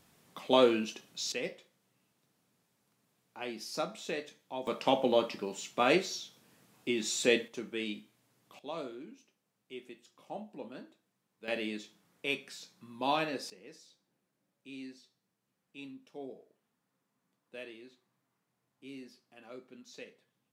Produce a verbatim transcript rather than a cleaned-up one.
closed set, a subset of a topological space is said to be closed if its complement, that is x minus s, is in Tor, that is, is an open set.